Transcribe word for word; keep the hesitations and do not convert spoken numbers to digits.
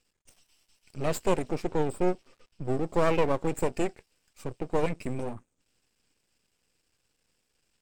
Laster ikusiko duzu buruko alde bakoitzetik sortuko den kimua.